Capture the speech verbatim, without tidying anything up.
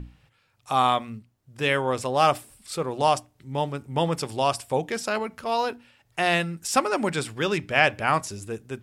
Um, there was a lot of sort of lost moment moments of lost focus, I would call it. And some of them were just really bad bounces. The, the